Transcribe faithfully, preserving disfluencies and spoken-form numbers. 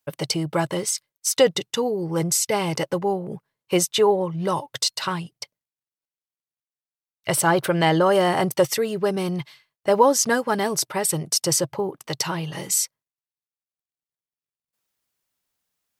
of the two brothers, stood tall and stared at the wall, his jaw locked tight. Aside from their lawyer and the three women, there was no one else present to support the Tylers.